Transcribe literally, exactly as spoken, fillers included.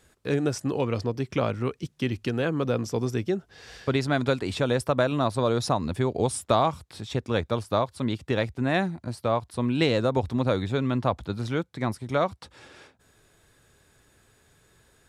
nesten overraskende at de klarer å ikke rykke ned med den statistikken. For de som eventuelt ikke har lest tabellen, så var det jo Sandefjord og Start, Kjetil Rekdal Start, som gikk direkte ned. Start som leder borte mot Haugesund, men tappte til slutt, ganske klart.